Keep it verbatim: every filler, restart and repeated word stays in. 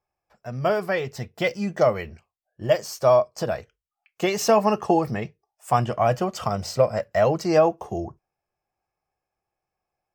and motivated to get you going. Let's start today. Get yourself on a call with me. Find your ideal time slot at L D L Call.